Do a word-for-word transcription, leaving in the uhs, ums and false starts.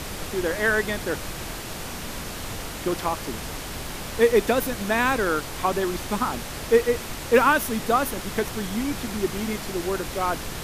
they're arrogant, they're, go talk to them. It, it doesn't matter how they respond. It, it, it honestly doesn't, because for you to be obedient to the Word of God,